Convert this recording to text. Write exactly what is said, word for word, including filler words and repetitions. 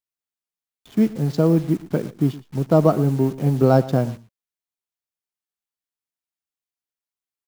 Sweet and sour deep fried fish, Murtabak Lembu and Belacan.